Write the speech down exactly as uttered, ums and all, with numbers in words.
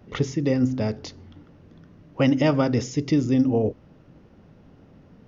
precedence that whenever the citizen or